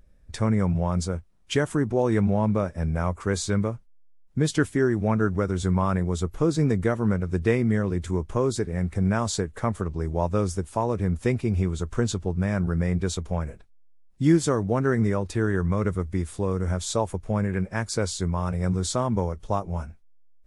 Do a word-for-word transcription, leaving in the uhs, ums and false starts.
Antonio Mwanza, Jeffrey Bwalya Mwamba and now Chris Zimba? Mister Phiri wondered whether Zumani was opposing the government of the day merely to oppose it and can now sit comfortably while those that followed him thinking he was a principled man remain disappointed. Youths are wondering the ulterior motive of B. Flow to have self-appointed and accessed Zumani and Lusambo at Plot one.